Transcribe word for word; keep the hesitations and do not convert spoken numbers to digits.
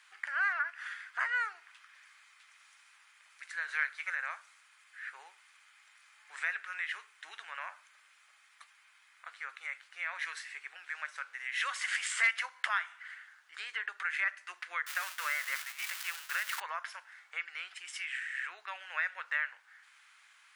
Vitilador aqui, galera, ó. Show. O velho planejou tudo, mano, ó. Aqui, ó, quem é, quem é o Joseph aqui? Vamos ver uma história dele. Joseph Sede, o pai. Líder do projeto do Portal do Éden. Acredita que um grande Colobson é eminente e se julga um Noé moderno.